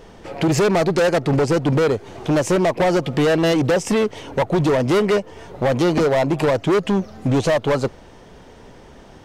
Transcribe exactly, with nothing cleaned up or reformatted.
Tulisema hatutaweka tumbo zetu mbele. Tunasema kwanza tupeane industry, wakuje wajenge, wajenge waandike watu wetu ndio sasa tuanze